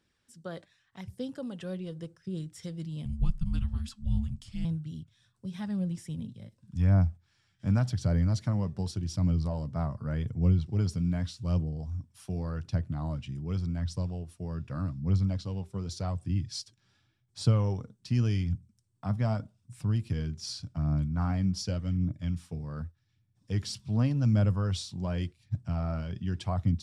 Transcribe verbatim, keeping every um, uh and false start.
But I think a majority of the creativity and what the metaverse will and can be, we haven't really seen it yet. Yeah. And that's exciting. And that's kind of what Bull City Summit is all about, right? What is what is the next level for technology? What is the next level for Durham? What is the next level for the Southeast? So, Teely, I've got three kids, uh, nine, seven, and four. Explain the metaverse like uh, you're talking